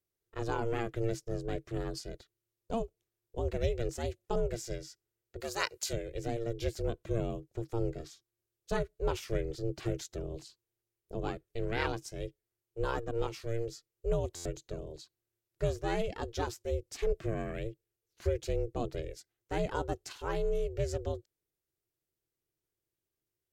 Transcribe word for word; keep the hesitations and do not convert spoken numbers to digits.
as our American listeners may pronounce it. Oh, one could even say funguses, because that too is a legitimate plural for fungus. So, mushrooms and toadstools. Although, in reality, neither mushrooms nor toadstools, because they are just the temporary fruiting bodies. They are the tiny visible